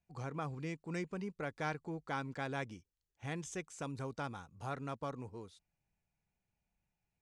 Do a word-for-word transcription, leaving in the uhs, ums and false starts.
घरमा हुने कुनै पनि प्रकारको कामका लागि ह्यान्डसेक सम्झौतामा भर नपर्नुहोस्।